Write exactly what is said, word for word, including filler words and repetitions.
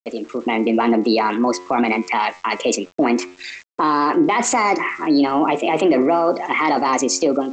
improvement being one of the uh, most prominent uh, uh, case in point. Uh, that said, you know, I think I think the road ahead of us is still going